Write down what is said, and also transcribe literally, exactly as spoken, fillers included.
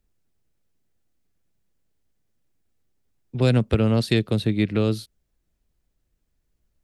Bueno, pero no, si de conseguirlos